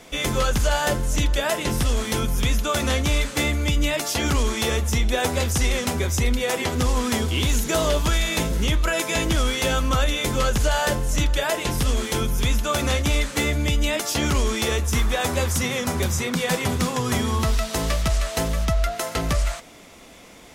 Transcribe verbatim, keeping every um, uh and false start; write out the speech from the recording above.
И глаза тебя рисуют звездой на небе, меня чаруя. Тебя ко всем, ко всем я ревную. Из головы не прогоню я. Мои глаза тебя рисуют звездой на небе, меня чаруя. Тебя ко всем, ко всем я ревную.